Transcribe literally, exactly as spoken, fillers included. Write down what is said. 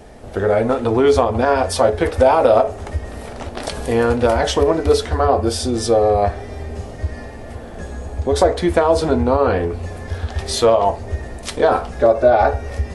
Figured I had nothing to lose on that, so I picked that up. And uh, actually, when did this come out? This is, uh, looks like two thousand nine. So, yeah, got that.